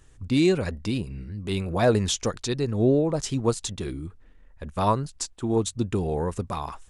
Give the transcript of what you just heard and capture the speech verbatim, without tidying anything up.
Deir ad-Din, being well instructed in all that he was to do, advanced towards the door of the bath.